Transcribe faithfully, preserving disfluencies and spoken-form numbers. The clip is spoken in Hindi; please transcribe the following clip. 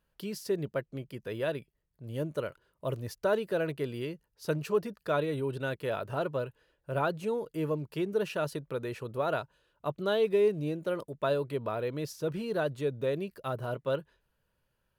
कि इससे निपटने की तैयारी, नियंत्रण और निस्तारीकरण के लिए संशोधित कार्य योजना के आधार पर राज्यों एवं केन्द्र शासित प्रदेशों द्वारा अपनाए गए नियंत्रण उपायों के बारे में सभी राज्य दैनिक आधार पर